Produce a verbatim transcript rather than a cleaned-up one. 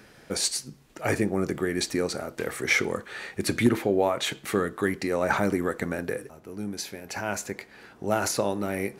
I think one of the greatest deals out there for sure. It's a beautiful watch for a great deal. I highly recommend it. Uh, the lume is fantastic, lasts all night.